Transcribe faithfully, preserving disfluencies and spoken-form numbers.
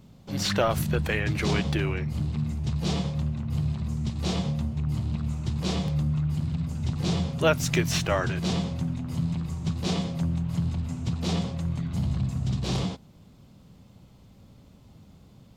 and stuff that they enjoyed doing. Let's get started.